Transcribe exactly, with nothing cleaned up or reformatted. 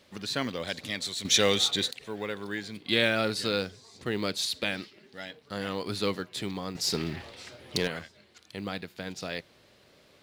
Over the summer, though, had to cancel some shows just for whatever reason? Yeah, I was uh, pretty much spent. Right. I know it was over two months, and, you know, in my defense, I